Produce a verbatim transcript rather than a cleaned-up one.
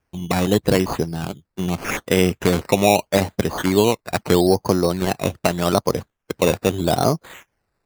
un baile tradicional, no sé, eh, que es como expresivo a que hubo colonia española por, este- por estos lados.